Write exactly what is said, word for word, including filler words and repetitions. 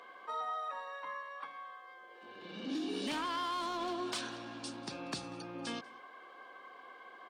Now